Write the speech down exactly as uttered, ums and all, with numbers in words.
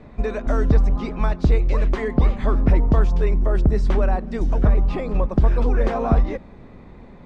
To the earth just to get my check, interfere, get hurt. Hey, first thing first, this is what I do. I'm the king, motherfucker. Who the hell are you?